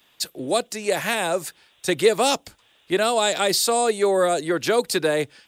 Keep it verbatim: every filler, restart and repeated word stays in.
what do you have to give up? You know, I, I saw your uh, your joke today.